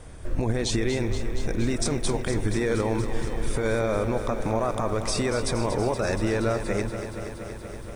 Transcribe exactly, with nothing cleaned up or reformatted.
مهاجرين اللي تم التوقيف ديالهم في نقط مراقبه كثيره، تم الوضع ديالها في